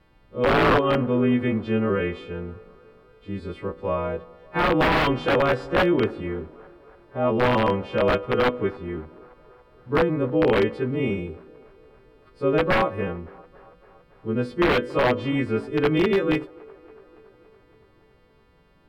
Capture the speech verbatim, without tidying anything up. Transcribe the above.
O unbelieving generation, Jesus replied, how long shall I stay with you? How long shall I put up with you? Bring the boy to me. So they brought him. When the spirit saw Jesus, it immediately